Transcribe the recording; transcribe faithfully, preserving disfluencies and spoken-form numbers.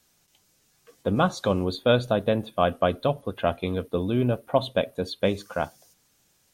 The Mascon was first identified by Doppler tracking of the Lunar Prospector spacecraft.